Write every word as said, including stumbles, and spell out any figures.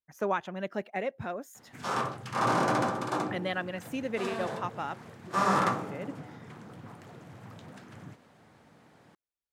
So watch, I'm going to click edit post, and then I'm going to see the video pop up.